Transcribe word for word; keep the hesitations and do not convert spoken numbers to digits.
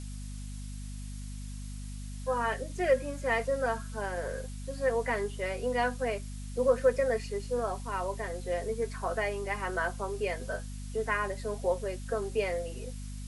哇，这个听起来真的很，就是我感觉应该会，如果说真的实施的话，我感觉那些朝代应该还蛮方便的，就是大家的生活会更便利。